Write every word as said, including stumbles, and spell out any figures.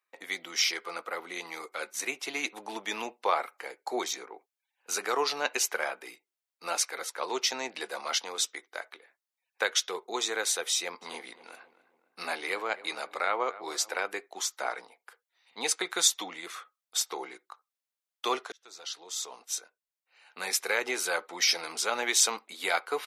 ведущая по направлению от зрителей в глубину парка, к озеру. Загорожена эстрадой, наскоро сколоченной для домашнего спектакля. Так что озеро совсем не видно. Налево и направо у эстрады кустарник. Несколько стульев, столик. Только что зашло солнце. На эстраде за опущенным занавесом Яков